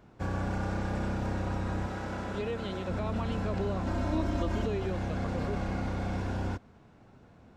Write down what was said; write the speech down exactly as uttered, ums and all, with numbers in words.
Деревня не такая маленькая была. Вот оттуда идет, покажу.